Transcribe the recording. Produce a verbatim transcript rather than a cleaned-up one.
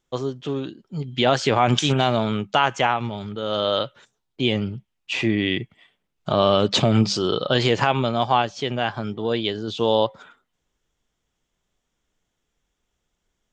都是住你比较喜欢进那种大加盟的店去呃充值，而且他们的话现在很多也是说